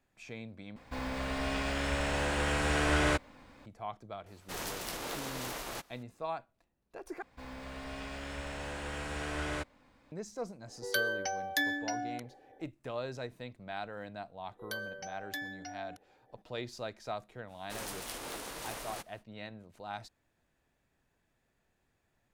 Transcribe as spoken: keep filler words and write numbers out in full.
Shane Beamer, he talked about his resilience, and you thought, that's a guy. This doesn't necessarily win football games. It does, I think, matter in that locker room, and it matters when you had a place like South Carolina, which I thought at the end of last